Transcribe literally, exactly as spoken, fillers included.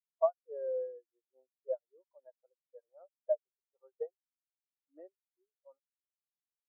Je crois que j'ai vu un scénario qu'on n'a pas l'expérience, la culture urbaine, même si on